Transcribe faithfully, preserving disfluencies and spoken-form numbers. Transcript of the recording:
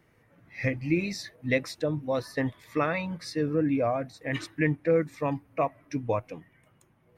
Headley's leg stump was sent flying several yards and splintered from top to bottom.